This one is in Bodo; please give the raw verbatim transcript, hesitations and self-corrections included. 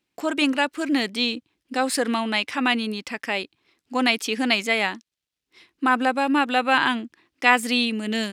खर बेंग्राफोरनो दि गावसोर मावनाय खामानिनि थाखाय गनायथि होनाय जाया, माब्लाबा माब्लाबा आं गाज्रि मोनो।